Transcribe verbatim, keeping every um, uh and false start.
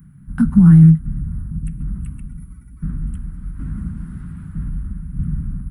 acquired.